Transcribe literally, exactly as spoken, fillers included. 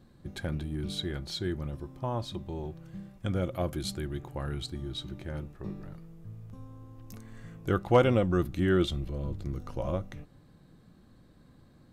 We tend to use C N C whenever possible, and that obviously requires the use of a C A D program. There are quite a number of gears involved in the clock.